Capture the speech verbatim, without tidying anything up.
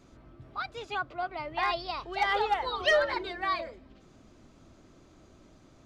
What is your problem? We are here. We are here. You are the right.